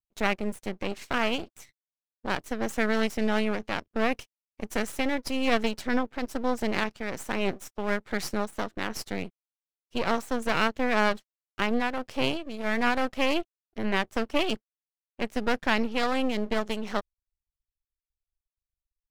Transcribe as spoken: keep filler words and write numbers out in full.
dragons did they fight? Lots of us are really familiar with that book. It's a synergy of eternal principles and accurate science for personal self-mastery. He also is the author of I'm Not Okay, You're Not Okay, and That's Okay. It's a book on healing and building health.